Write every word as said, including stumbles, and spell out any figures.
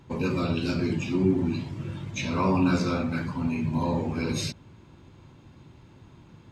بر لب جوی چرا نظر نکنی ماه